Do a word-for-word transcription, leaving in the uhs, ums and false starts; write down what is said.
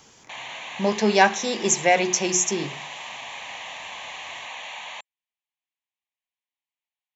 Motoyaki is very tasty.